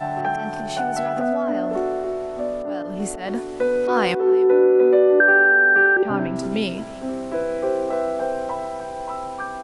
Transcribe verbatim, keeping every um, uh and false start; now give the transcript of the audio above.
and she was rather wild. Well, he said, I'm charming to me.